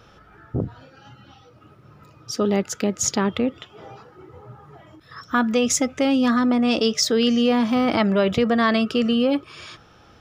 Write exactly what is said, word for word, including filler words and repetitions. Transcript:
So let's get started. आप देख सकते हैं यहाँ मैंने एक सुई लिया है एम्ब्रॉयडरी बनाने के लिए।